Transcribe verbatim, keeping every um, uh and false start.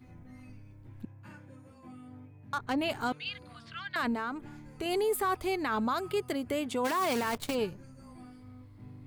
અને અમીર ખુસરોના નામ તેની સાથે નામાંકિત રીતે જોડાયેલા છે.